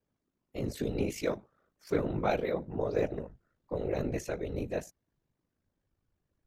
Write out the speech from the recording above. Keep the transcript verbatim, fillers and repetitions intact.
En su inicio fue un barrio moderno con grandes avenidas.